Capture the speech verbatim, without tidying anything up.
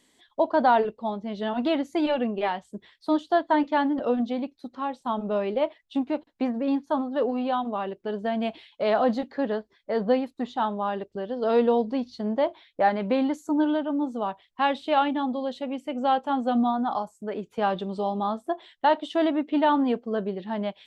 O kadarlık kontenjan ama gerisi yarın gelsin. Sonuçta sen kendini öncelik tutarsan böyle, çünkü biz bir insanız ve uyuyan varlıklarız. Hani e, acıkırız, e, zayıf düşen varlıklarız. Öyle olduğu için de yani belli sınırlarımız var. Her şeye aynı anda ulaşabilsek zaten zamana aslında ihtiyacımız olmazdı. Belki şöyle bir plan yapılabilir. Hani